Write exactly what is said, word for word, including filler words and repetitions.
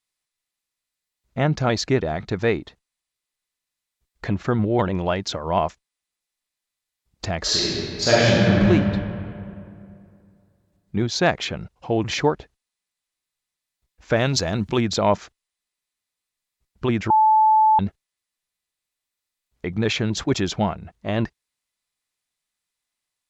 Anti-skid activate. Confirm warning lights are off. Taxi section complete. New section, hold short. Fans and bleeds off. Bleeds on. Ignition switches one and